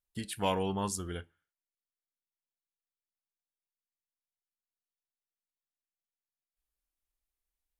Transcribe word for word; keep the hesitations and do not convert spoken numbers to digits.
hiç var olmazdı bile.